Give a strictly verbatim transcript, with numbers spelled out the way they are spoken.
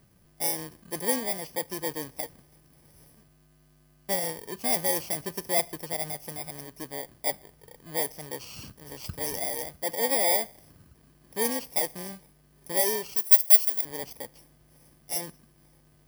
And the green one is what people don't have. So it's not a very scientific graph because I don't have so many people that works in this, in this gray area. But overall, green is Python, gray is C plus plus and AngularScript. And